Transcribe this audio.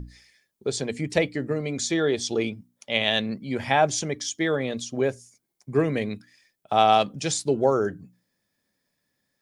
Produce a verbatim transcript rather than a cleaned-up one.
Listen, if you take your grooming seriously and you have some experience with grooming, uh, just the word